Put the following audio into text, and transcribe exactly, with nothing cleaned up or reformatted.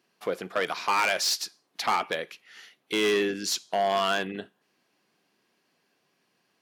with, and probably the hottest topic, is on